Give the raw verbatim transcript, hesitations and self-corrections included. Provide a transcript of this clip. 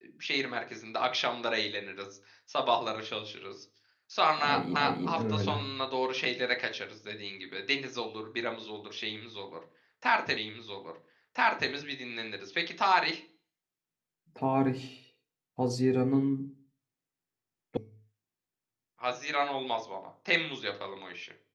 şehir merkezinde akşamlara eğleniriz. Sabahlara çalışırız. Sonra Aynen hafta öyle. sonuna doğru şeylere kaçarız dediğin gibi. Deniz olur, biramız olur, şeyimiz olur. Tertemiz olur. Tertemiz bir dinleniriz. Peki tarih? Tarih Haziran'ın Haziran olmaz baba. Temmuz yapalım o işi.